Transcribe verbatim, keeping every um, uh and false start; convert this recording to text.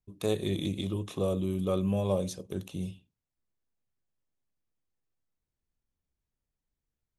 Et, et, et l'autre là, le, l'allemand là, il s'appelle qui?